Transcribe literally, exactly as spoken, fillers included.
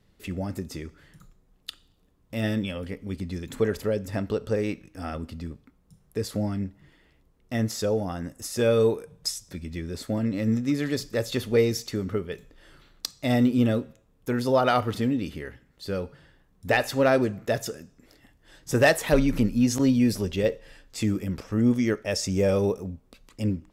if you wanted to. And, you know, we could do the Twitter thread template plate. Uh, we could do this one and so on. So we could do this one. And these are just, that's just ways to improve it. And, you know, there's a lot of opportunity here. So that's what I would, that's, a, so that's how you can easily use Legit to improve your S E O and